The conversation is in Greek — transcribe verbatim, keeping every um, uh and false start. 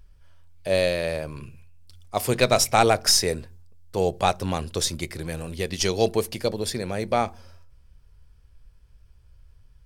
ε, αφού καταστάλαξε το Batman το συγκεκριμένο. Γιατί και εγώ που έφυγα από το σινεμά είπα